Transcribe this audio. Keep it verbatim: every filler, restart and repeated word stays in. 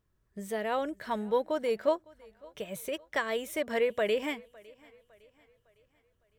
ज़रा उन खम्भों को देखो, कैसे काई से भरे पड़े हैं।